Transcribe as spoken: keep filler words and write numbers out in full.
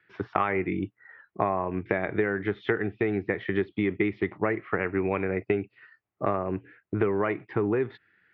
society, um, that there are just certain things that should just be a basic right for everyone. And I think um, the right to live